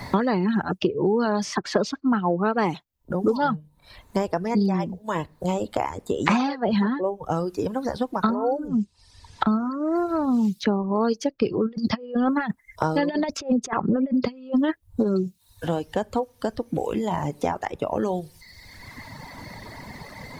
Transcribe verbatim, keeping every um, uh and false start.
Đó là hả kiểu uh, sặc sỡ sắc màu hả bà? Đúng, đúng không? Ngay cả mấy anh ừ. trai cũng mặc, ngay cả chị à vậy hả? Luôn. Ừ, chị giám đốc sản xuất mặc à. luôn. À, trời ơi, chắc kiểu linh thiêng lắm ha. Ừ. Nó, nó, nó trang trọng, nó linh thiêng á. Ừ. Rồi kết thúc kết thúc buổi là chào tại chỗ luôn.